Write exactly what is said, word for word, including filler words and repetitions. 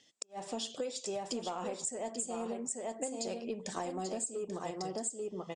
Der verspricht, der die Wahrheit zu erzählen, wenn Jack ihm dreimal das Leben rettet.